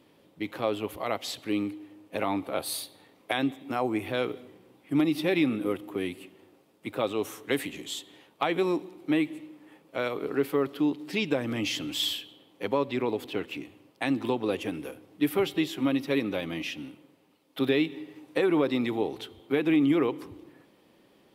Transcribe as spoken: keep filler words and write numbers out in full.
because of Arab Spring around us. And now we have humanitarian earthquake because of refugees. I will make, uh, refer to three dimensions about the role of Turkey and global agenda. The first is humanitarian dimension. Today, everybody in the world, whether in Europe,